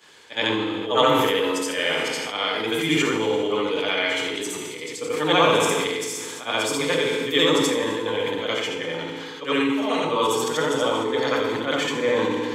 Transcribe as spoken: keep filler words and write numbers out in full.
and around fails, and uh, in the future we'll learn that that actually isn't the case. But for now, that's the case. Uh, so we have a valence band and a conduction band. But in quantum bells, it turns out we have a conduction band